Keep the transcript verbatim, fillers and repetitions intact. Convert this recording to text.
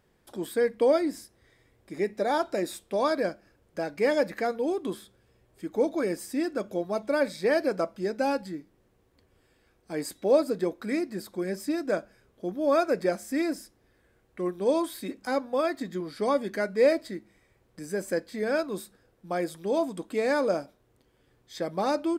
com Sertões, que retrata a história da Guerra de Canudos, ficou conhecida como a Tragédia da Piedade. A esposa de Euclides, conhecida como Ana de Assis, tornou-se amante de um jovem cadete, dezessete anos, mais novo do que ela, chamado